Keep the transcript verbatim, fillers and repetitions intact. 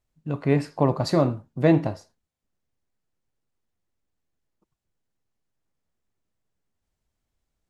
lo que es colocación, ventas.